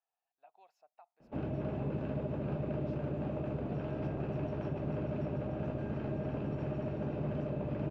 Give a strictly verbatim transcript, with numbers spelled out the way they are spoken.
La corsa a tappe